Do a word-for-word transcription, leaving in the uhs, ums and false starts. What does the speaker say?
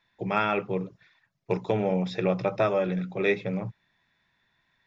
mal por, por cómo se lo ha tratado a él en el colegio, ¿no?